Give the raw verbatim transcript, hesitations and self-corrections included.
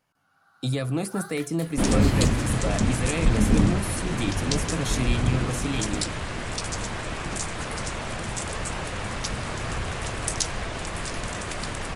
Я вновь настоятельно призываю правительство Израиля свернуть всю деятельность по расширению поселений.